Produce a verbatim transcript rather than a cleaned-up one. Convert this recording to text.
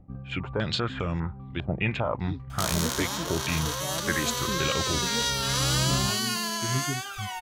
substanser, som hvis man indtager dem, har en effekt på din bevidsthed eller uro.